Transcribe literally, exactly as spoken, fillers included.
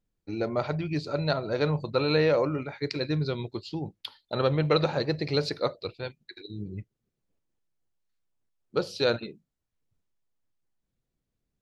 لما حد بيجي يسالني على الاغاني المفضله ليا اقول له الحاجات القديمه زي ام كلثوم. انا بميل برضه حاجات كلاسيك اكتر، فاهم؟ بس يعني